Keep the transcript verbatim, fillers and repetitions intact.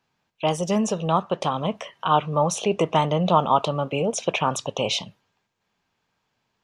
Residents of North Potomac are mostly dependent on automobiles for transportation.